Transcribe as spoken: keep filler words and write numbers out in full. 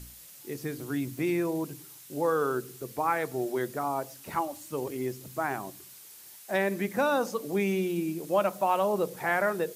It's his revealed word, the Bible, where God's counsel is found. And because we want to follow the pattern that